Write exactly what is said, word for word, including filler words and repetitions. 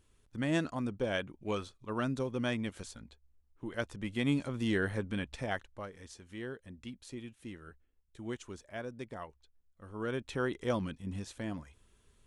The man on the bed was Lorenzo the Magnificent, who at the beginning of the year had been attacked by a severe and deep-seated fever, to which was added the gout, a hereditary ailment in his family.